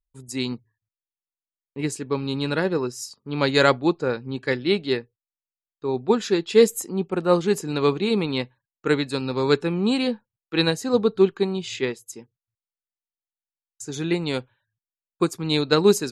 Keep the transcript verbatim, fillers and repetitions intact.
в день. Если бы мне не нравилась ни моя работа, ни коллеги, то большая часть непродолжительного времени, проведенного в этом мире, приносила бы только несчастье. К сожалению, хоть мне и удалось избавиться